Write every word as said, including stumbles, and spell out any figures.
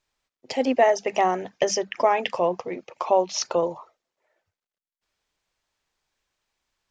Teddybears began as a grindcore group called Skull.